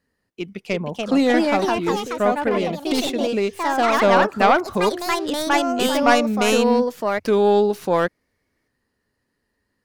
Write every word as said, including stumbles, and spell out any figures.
It became more clear how to use properly and efficiently. So, so now I'm hooked. It's my main, it's my main tool for... tool for